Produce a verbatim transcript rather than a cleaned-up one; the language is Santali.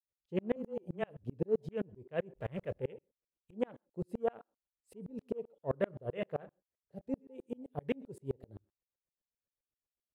ᱪᱮᱱᱱᱟᱭ ᱨᱮ ᱤᱧᱟᱹᱜ ᱜᱤᱫᱽᱨᱟᱹ ᱡᱤᱭᱚᱱ ᱵᱮᱠᱟᱨᱤ ᱛᱟᱦᱮᱸ ᱠᱟᱛᱮ ᱤᱧᱟᱹᱜ ᱠᱩᱥᱤᱭᱟᱜ ᱥᱤᱵᱤᱞ ᱠᱮᱠ ᱚᱨᱰᱟᱨ ᱫᱟᱲᱮᱭᱟᱠᱟᱫ ᱠᱷᱟᱹᱛᱤᱨ ᱛᱮ ᱤᱧ ᱟᱹᱰᱤᱧ ᱠᱩᱥᱤ ᱟᱠᱟᱱᱟ ᱾